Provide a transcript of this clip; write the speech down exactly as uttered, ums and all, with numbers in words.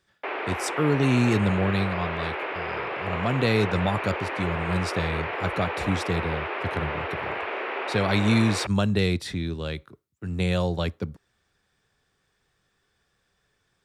It's early in the morning on, like, uh, on a Monday, the mock-up is due on Wednesday. I've got Tuesday to to kinda work it out. So I use Monday to, like, nail, like, the